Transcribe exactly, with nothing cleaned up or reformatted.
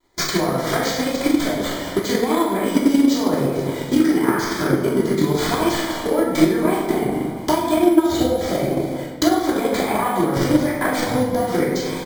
Explore a fresh baked confetti, which are now ready to be enjoyed. You can ask for an individual slice or do direct them by getting the whole thing. Don't forget to add your favorite ice cold beverage